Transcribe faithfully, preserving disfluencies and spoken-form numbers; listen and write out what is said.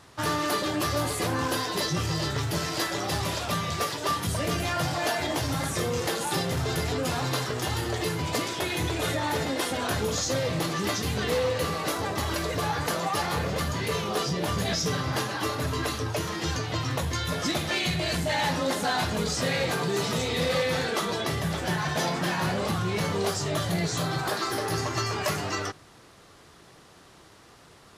De que me serve o saco cheio de dinheiro pra comprar o que você fechou.